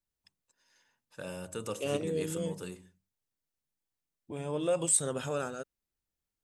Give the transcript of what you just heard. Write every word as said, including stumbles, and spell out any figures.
فتقدر تفيدني يعني بايه في والله، النقطة دي؟ والله بص انا بحاول على